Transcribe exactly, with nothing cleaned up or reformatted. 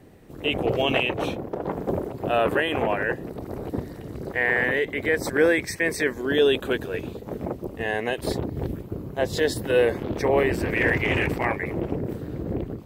equal one inch of rainwater, and it, it gets really expensive really quickly. And that's that's just the joys of irrigated farming.